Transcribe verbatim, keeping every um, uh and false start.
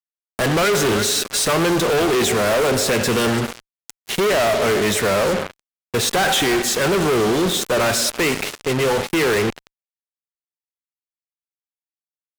And Moses summoned all Israel and said to them, Hear, O Israel, the statutes and the rules that I speak in your hearing